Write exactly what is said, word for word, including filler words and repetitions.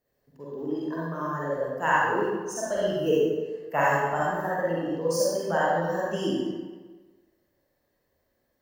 Putulin ang mahalagang kahoy sa paligid kahit pa nakatanim ito sa pribadong hardin.